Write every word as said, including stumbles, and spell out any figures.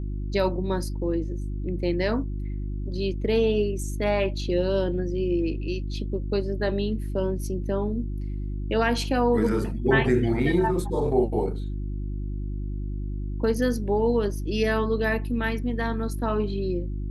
de algumas coisas, entendeu? De três, sete anos e, e, tipo, coisas da minha infância. Então, eu acho que é o Coisas lugar boas mais e ruins ou só boas? coisas boas e é o lugar que mais me dá nostalgia.